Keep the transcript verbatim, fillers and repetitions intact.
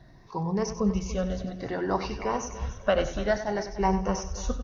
con unas condiciones meteorológicas parecidas a las plantas